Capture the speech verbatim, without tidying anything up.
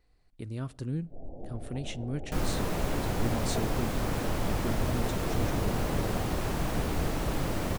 In the afternoon, come Phoenician merchants to bring us silk and bring honey to the treasury.